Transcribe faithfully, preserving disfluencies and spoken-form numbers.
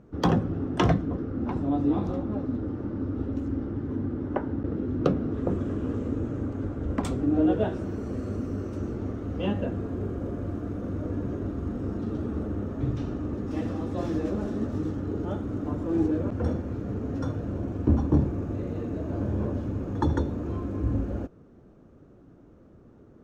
Talaga. Miyata. Ha?